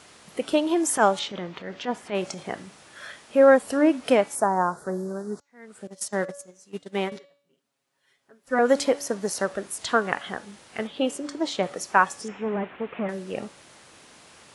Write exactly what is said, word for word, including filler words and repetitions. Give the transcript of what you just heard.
If the king himself should enter, just say to him, 'Here are three gifts I offer you in return for the services you demanded of me,' and throw the tips of the serpent's tongue at him, and hasten to the ship as fast as your legs will carry you.